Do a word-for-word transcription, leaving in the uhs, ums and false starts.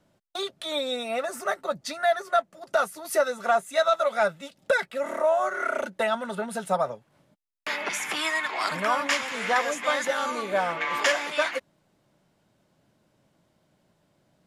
Iki, eres una cochina, eres una puta sucia, desgraciada, drogadicta. ¡Qué horror! Te amo, nos vemos el sábado. No, Miki, ya voy para allá, amiga. Espera, está...